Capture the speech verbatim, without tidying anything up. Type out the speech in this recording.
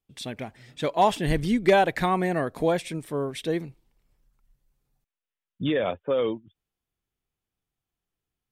at the same time. So, Austin, have you got a comment or a question for Stephen? Yeah, so